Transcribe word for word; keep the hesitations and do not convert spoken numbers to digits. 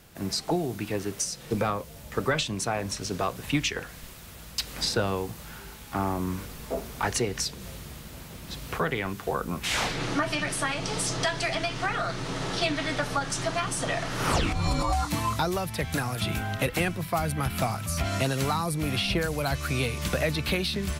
in school because it's about progression. Science is about the future. So um, I'd say it's, it's pretty important. My favorite scientist, Doctor Emmett Brown. He invented the flux capacitor. I love technology. It amplifies my thoughts, and it allows me to share what I create. But education